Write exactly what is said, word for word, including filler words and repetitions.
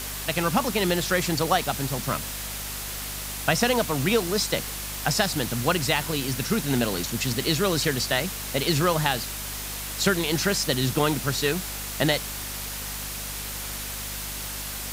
and Republican administrations alike up until Trump. By setting up a realistic assessment of what exactly is the truth in the Middle East, which is that Israel is here to stay, that Israel has certain interests that it is going to pursue, and that